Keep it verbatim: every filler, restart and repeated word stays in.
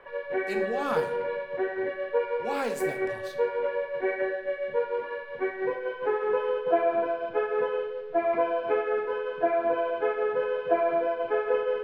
And why? Why is that possible?